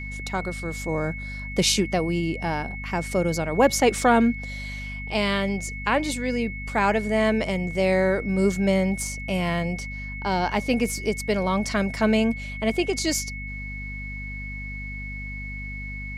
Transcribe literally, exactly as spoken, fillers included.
photographer for the shoot that we uh, have photos on our website from. And I'm just really proud of them and their movement. And uh, I think it's it's been a long time coming. And I think it's just